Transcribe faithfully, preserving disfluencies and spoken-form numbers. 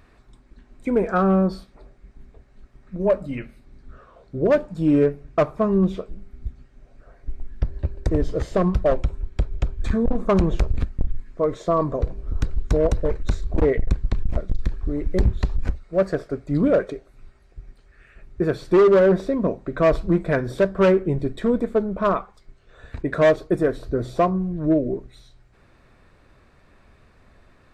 You may ask, what if? What if a function is a sum of two functions? For example, four x squared plus three x. What is the derivative? This is still very simple because we can separate into two different parts because it is the sum rules.